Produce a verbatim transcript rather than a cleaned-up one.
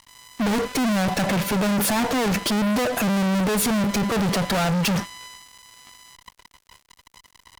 Betty nota che il fidanzato e il Kid hanno il medesimo tipo di tatuaggio.